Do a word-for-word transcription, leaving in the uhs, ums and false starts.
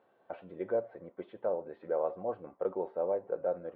Наша делегация не посчитала для себя возможным проголосовать за данную резолюцию.